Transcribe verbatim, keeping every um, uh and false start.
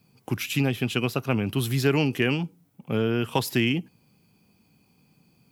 ku czci Najświętszego Sakramentu z wizerunkiem hostii.